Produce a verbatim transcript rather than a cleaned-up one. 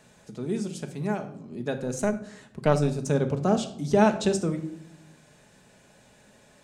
Телевізор, вся фігня, йде Т С Н, показують оцей репортаж. І я чисто